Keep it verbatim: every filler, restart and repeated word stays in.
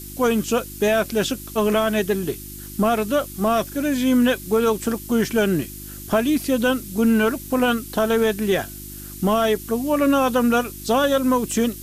boyunca bäýatlaşyk yglan edildi. Marada maska rejimine gözegçilik güýçlerini polisiýadan günnelik bilen talep edilýär. Maýyply bolan adamlar jaýalmak üçin